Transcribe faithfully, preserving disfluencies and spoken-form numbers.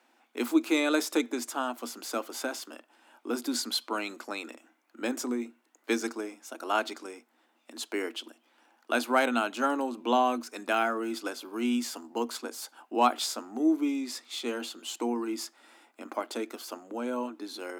If we can, let's take this time for some self-assessment. Let's do some spring cleaning, mentally, physically, psychologically, and spiritually. Let's write in our journals, blogs, and diaries. Let's read some books. Let's watch some movies, share some stories, and partake of some well-deserved